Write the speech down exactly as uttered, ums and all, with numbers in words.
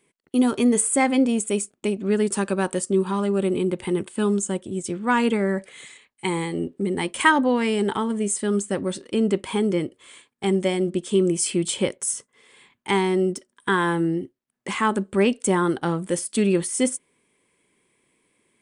You know, in the seventies, they they really talk about this new Hollywood and independent films like Easy Rider and Midnight Cowboy and all of these films that were independent and then became these huge hits. And um, how the breakdown of the studio system